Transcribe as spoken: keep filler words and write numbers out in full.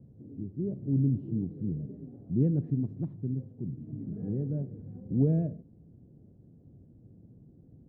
السياسية ونمشيوا فيها لأن في مصلحة الناس كلها هذا. و